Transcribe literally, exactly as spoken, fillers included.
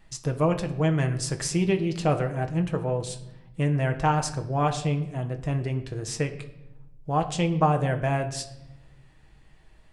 devoted women succeeded each other at intervals in their task of washing and attending to the sick, watching by their beds,